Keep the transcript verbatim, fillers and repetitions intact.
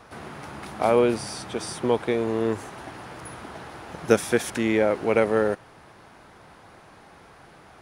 I was just smoking the fifty at whatever